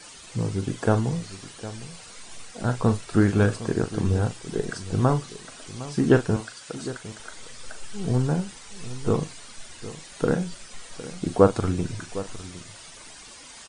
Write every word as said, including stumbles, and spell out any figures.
nos dedicamos a construir la estereotomía de este mouse. Sí, ya tengo una, dos, tres y cuatro líneas.